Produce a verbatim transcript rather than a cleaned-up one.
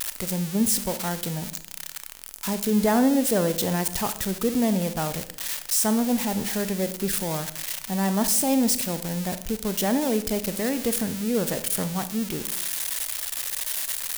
The invincible argument. I've been down in the village and I've talked to a good many about it. Some of them hadn't heard of it before, and I must say, Miss Kilburn, that people generally take a very different view of it from what you do.